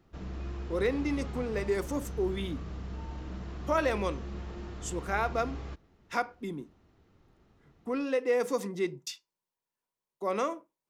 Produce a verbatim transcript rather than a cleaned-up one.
o rendini kulle ɗe fof o wi hole mon sukaɓam haɓɓimi kulle ɗe fof jeddi kono